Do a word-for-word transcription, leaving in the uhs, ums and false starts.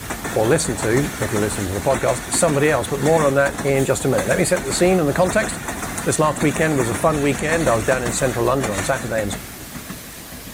or listen to, if you're listening to the podcast, somebody else. But more on that in just a minute. Let me set the scene and the context. This last weekend was a fun weekend. I was down in central London on Saturday and